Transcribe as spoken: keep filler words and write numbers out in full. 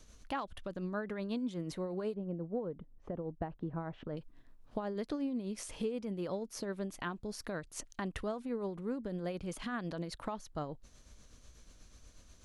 "Scalped by the murdering Injuns who are waiting in the wood," said old Becky harshly, while little Eunice hid in the old servant's ample skirts, and twelve-year-old Reuben laid his hand on his crossbow.